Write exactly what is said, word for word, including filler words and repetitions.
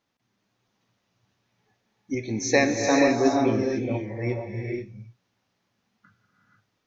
You can send someone with me if you don't believe me.